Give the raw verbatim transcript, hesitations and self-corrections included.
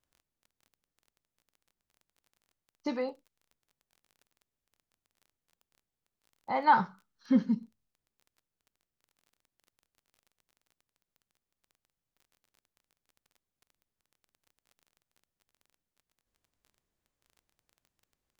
Tabii. E na.